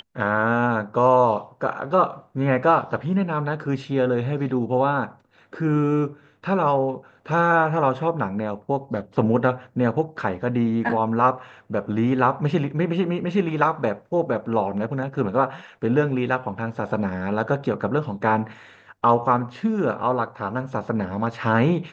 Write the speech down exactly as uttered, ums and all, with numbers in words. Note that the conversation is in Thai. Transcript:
อ่าก็ก็ก็ยังไงก็แต่พี่แนะนำนะคือเชียร์เลยให้ไปดูเพราะว่าคือถ้าเราถ้าถ้าเราชอบหนังแนวพวกแบบสมมตินะแนวพวกไขคดีความลับแบบลี้ลับไม่ใช่ลี้ไม่ไม่ใช่ไม่ไม่ใช่ลี้ลับแบบพวกแบบหลอนนะพวกนั้นคือเหมือนกับว่าเป็นเรื่องลี้ลับของทางศาสนาแล้วก็เกี่ยวกับเรื่องของการเอาความเชื่อเอาหลักฐานทางศาสนามาใช้